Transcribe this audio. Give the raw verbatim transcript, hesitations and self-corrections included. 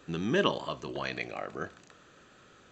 in the middle of the winding arbor.